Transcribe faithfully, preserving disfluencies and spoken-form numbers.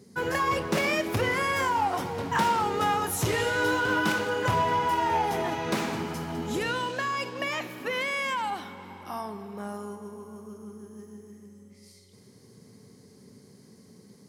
Almost.